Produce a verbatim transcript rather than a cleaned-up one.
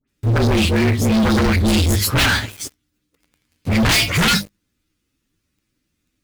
believers in the Lord Jesus Christ. And that